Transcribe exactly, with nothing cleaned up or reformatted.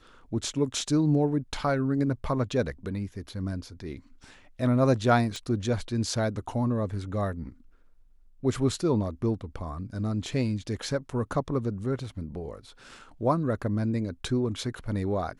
which looked still more retiring and apologetic beneath its immensity, and another giant stood just inside the corner of his garden, which was still not built upon and unchanged except for a couple of advertisement boards, one recommending a two and sixpenny watch,